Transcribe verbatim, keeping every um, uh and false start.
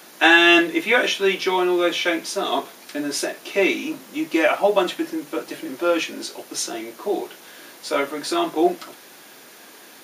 And if you actually join all those shapes up in a set key, you get a whole bunch of different inversions of the same chord. So for example,